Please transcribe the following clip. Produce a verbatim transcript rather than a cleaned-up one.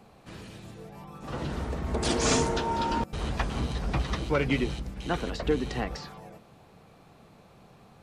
What did you do? Nothing. I stirred the tanks.